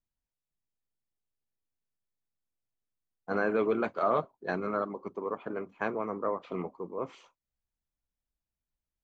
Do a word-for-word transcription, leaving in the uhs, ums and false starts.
انا عايز اقول لك اه يعني انا لما كنت بروح الامتحان وانا مروح في الميكروباص